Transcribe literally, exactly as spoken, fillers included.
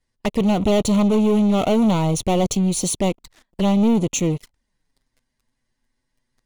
I could not bear to humble you in your own eyes by letting you suspect that I knew the truth.